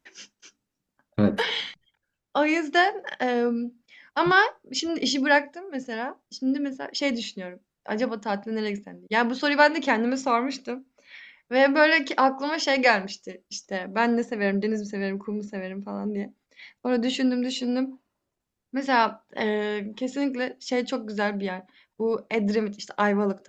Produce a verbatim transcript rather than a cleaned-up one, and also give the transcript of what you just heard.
Evet. O yüzden emm, ama şimdi işi bıraktım mesela. Şimdi mesela şey düşünüyorum. Acaba tatile nereye gitsem diye. Yani bu soruyu ben de kendime sormuştum. Ve böyle ki aklıma şey gelmişti. İşte ben ne severim, deniz mi severim, kum mu severim falan diye. Sonra düşündüm düşündüm. Mesela eee, kesinlikle şey çok güzel bir yer. Bu Edremit işte Ayvalık